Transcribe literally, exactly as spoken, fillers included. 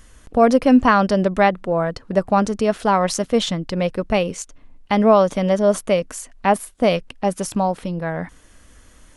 Pour the compound on the breadboard with a quantity of flour sufficient to make a paste, and roll it in little sticks as thick as the small finger.